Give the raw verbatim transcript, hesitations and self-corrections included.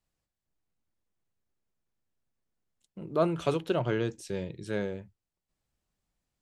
난 가족들이랑 가려 했지. 이제